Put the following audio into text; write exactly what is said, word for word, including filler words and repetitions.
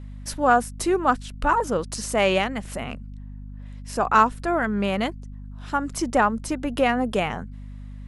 was too much puzzled to say anything. So after a minute, Humpty Dumpty began again.